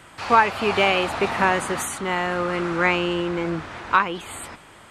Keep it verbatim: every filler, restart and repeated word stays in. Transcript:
quite a few days because of snow and rain and ice.